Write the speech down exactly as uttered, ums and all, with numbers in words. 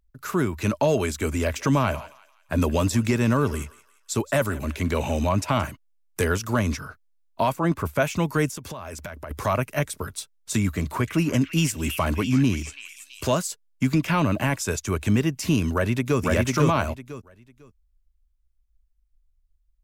Crew can always go the extra mile, and the ones who get in early so everyone can go home on time. There's Grainger, offering professional-grade supplies backed by product experts so you can quickly and easily find what you need. Plus, you can count on access to a committed team ready to go the ready extra mile.